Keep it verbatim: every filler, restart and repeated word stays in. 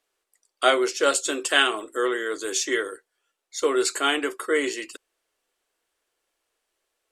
I was just in town earlier this year, so it is kind of crazy to